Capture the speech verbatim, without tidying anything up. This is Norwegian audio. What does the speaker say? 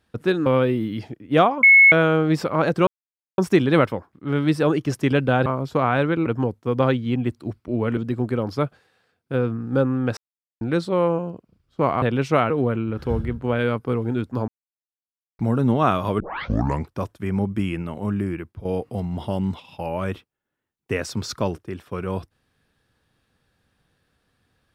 Ja, hvis, jeg tror han stiller i hvert fall. Hvis han ikke stiller der, så er vel det på en måte, da gir han litt opp O L i konkurranse. Men mest sannsynlig så, så er, ellers så er det O L-toget på vei på rongen uten han. Målet nå er, har vel så langt at vi må begynne å lure på om han har det som skal til for å